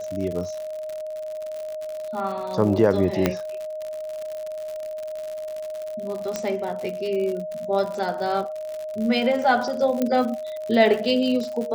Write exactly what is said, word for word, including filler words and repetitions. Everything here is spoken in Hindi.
इसलिए बस हाँ वो समझिए आप तो ये है। चीज। वो तो सही बात है कि बहुत ज्यादा मेरे हिसाब से तो मतलब लड़के ही उसको